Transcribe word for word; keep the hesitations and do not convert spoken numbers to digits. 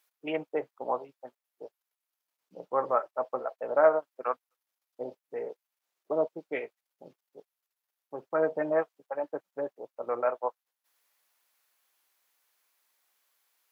clientes, como dicen, este, de acuerdo a acá pues la pedrada, pero este, bueno, sí que este, pues puede tener diferentes precios a lo largo